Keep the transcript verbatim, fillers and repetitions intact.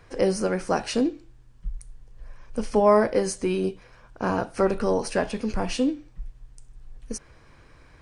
is the reflection. The four is the uh, vertical stretch or compression.